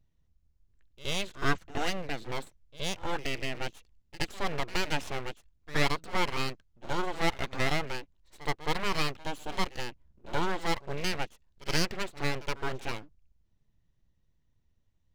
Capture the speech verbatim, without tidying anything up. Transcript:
Ease of doing business E O D D ਵਿੱਚ ਇੱਕ ਸੌ ਨੱਬੇ ਦੇਸ਼ਾਂ ਵਿੱਚ ਭਾਰਤ ਦਾ ਰੈਂਕ ਦੋ ਹਜ਼ਾਰ ਅਠਾਰਾਂ ਦੇ ਸਤੱਤਰਵੇਂ ਰੈਂਕ ਤੋਂ ਸੁਧਰ ਕੇ ਦੋ ਹਜ਼ਾਰ ਉੱਨੀ ਵਿੱਚ ਤ੍ਰੇਹਠਵੇਂ ਸਥਾਨ ਤੇ ਪਹੁੰਚਿਆ।